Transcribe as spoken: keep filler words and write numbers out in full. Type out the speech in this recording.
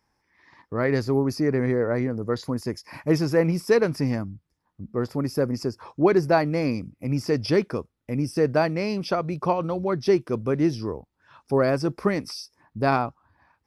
Right? And so what we see it in here, right here in the verse twenty-six. And he says, and he said unto him, verse twenty-seven, he says, what is thy name? And he said, Jacob. And he said, thy name shall be called no more Jacob, but Israel. For as a prince thou